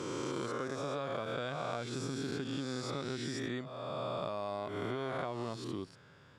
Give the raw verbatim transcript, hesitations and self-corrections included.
spojili se za kafe a ještě jsem si předtím jsme začali stream a kávu na stůl.